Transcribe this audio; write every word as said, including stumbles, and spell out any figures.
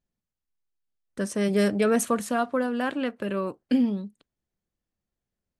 Entonces yo, yo me esforzaba por hablarle, pero